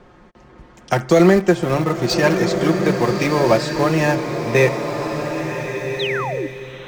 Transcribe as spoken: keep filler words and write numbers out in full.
Actualmente su nombre oficial es Club Deportivo Baskonia de